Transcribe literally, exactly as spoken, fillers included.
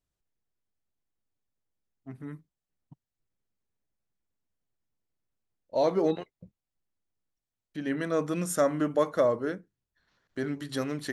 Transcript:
Hı hı. Abi onun filmin adını sen bir bak abi. Benim bir canım